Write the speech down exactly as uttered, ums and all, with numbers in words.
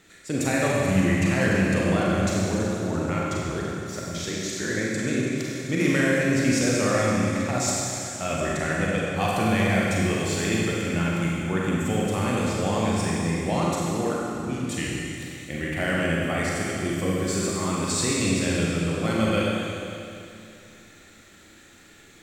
It's entitled The Retirement Dilemma, to Work or Not to Work. Sounds Shakespearean to me. Many Americans, he says, are on the cusp of retirement, but often they have too little saved, but cannot keep working full-time as long as they may want or need to. And retirement advice typically focuses on the savings end of the dilemma, but